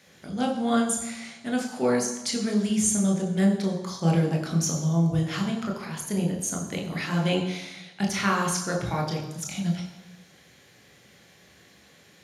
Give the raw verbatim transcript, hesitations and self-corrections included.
our loved ones, and of course, to release some of the mental clutter that comes along with having procrastinated something or having a task or a project that's kind of